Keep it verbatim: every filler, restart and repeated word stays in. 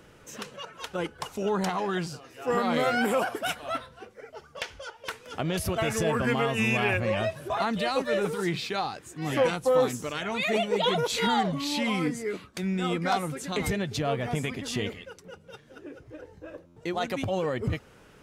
like four hours from the milk. I missed what they and said, but Miles is laughing at. I'm down for the three shots. I'm like, so that's fine, but I don't think they could churn cheese in the no, amount of time. It's in a jug. I think they could shake it. It like a Polaroid pic.